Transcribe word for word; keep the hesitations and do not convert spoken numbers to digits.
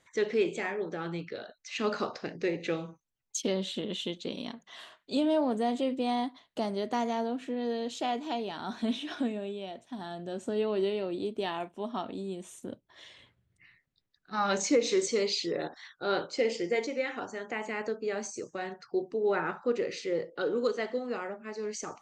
就可以加入到那个烧烤团队中。确实是这样，因为我在这边感觉大家都是晒太阳，很少有野餐的，所以我就有一点儿不好意思。啊，确实确实，呃，确实在这边好像大家都比较喜欢徒步啊，或者是呃，如果在公园儿的话，就是小